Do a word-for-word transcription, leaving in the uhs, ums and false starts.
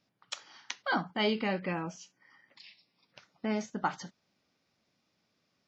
Well, there you go, girls. There's the butterfly.